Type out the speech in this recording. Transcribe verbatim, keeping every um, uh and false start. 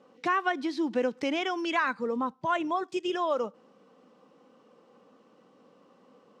Cava Gesù per ottenere un miracolo, ma poi molti di loro